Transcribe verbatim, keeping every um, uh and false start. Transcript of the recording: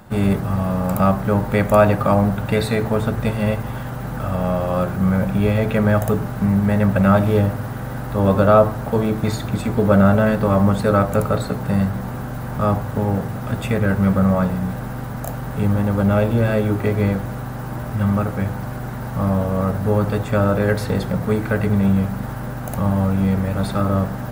कि आप लोग पेपाल अकाउंट कैसे खोल सकते हैं। और ये है कि मैं ख़ुद मैंने बना लिया है, तो अगर आपको भी किस किसी को बनाना है तो आप मुझसे रब्ता कर सकते हैं, आपको अच्छे रेट में बनवा लेंगे। ये मैंने बना लिया है यूके के नंबर पे और बहुत अच्छा रेट से, इसमें कोई कटिंग नहीं है। और ये मेरा सारा